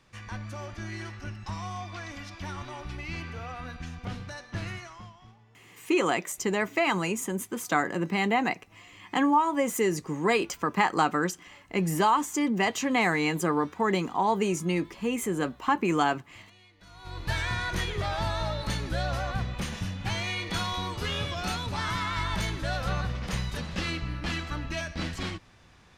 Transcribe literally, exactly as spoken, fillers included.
I told you you could always count on me, darling, from that day on. Felix to their family since the start of the pandemic. And while this is great for pet lovers, exhausted veterinarians are reporting all these new cases of puppy love.